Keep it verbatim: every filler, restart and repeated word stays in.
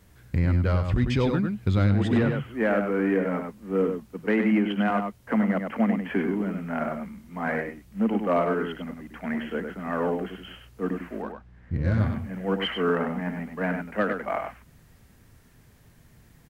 And uh, three children, as I understand. Yes, yeah. The uh, the the baby is now coming up twenty-two, and uh, my middle daughter is going to be twenty-six, and our oldest is thirty-four. Yeah. And works for a man named Brandon Tartikoff.